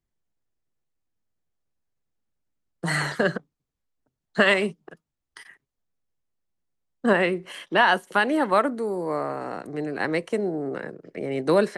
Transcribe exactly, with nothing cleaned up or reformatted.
هاي هاي لا، اسبانيا برضو آه، من الاماكن، يعني دول